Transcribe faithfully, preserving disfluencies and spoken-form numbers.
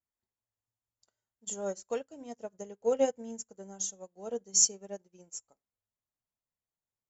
джой сколько метров далеко ли от минска до нашего города северодвинска